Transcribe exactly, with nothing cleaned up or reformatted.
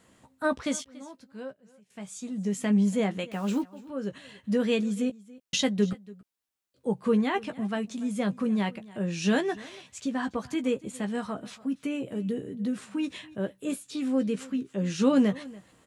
impressionnante que c'est facile de s'amuser avec. Alors je vous propose de réaliser une brochette de au cognac. On va utiliser un cognac jeune, ce qui va apporter des saveurs fruitées de, de fruits estivaux, des fruits jaunes.